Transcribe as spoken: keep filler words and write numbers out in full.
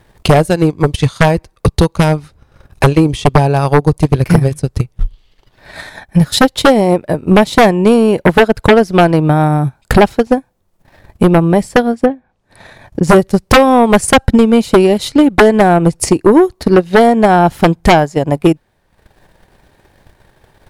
כי אז אני ממשיכה את אותו קו אלים שבא להרוג אותי ולכווץ אותי. אני חושבת שמה שאני עוברת כל הזמן עם הקלף הזה, עם המסר הזה, זה את אותו מסע פנימי שיש לי בין המציאות לבין הפנטזיה, נגיד.